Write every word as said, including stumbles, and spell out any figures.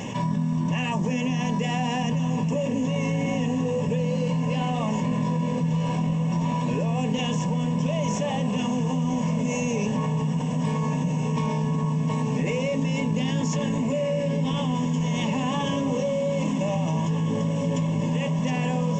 Now when I die, don't put me in the graveyard. Lord, that's one place I don't want to be. Lay me down somewhere on the highway, Lord. Let that old